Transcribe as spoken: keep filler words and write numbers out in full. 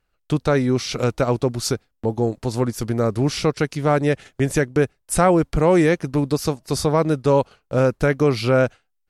Tutaj już te autobusy mogą pozwolić sobie na dłuższe oczekiwanie, więc jakby cały projekt był dostosowany do tego, że